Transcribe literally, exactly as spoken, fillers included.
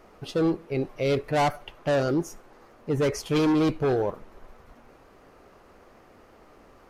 in aircraft terms is extremely poor.